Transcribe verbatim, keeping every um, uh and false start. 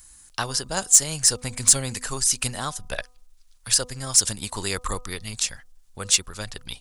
I was about saying something concerning the Kosekin alphabet, or something else of an equally appropriate nature, when she prevented me.